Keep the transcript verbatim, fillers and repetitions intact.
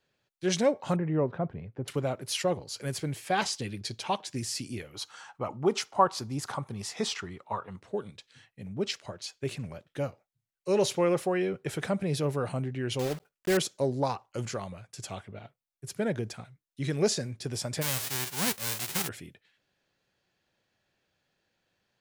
There's no hundred-year-old company that's without its struggles, and it's been fascinating to talk to these C E Os about which parts of these companies' history are important and which parts they can let go. A little spoiler for you, if a company is over one hundred years old, there's a lot of drama to talk about. It's been a good time. You can listen to the Centennial Series right on the Decoder feed.